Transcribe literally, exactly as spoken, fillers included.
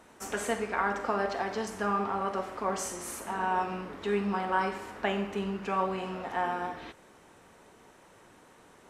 Specific art college, I just done a lot of courses um, during my life, painting, drawing. Uh,